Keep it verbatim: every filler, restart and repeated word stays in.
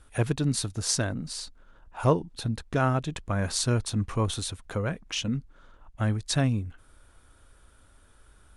evidence of the sense, helped and guarded by a certain process of correction, I retain.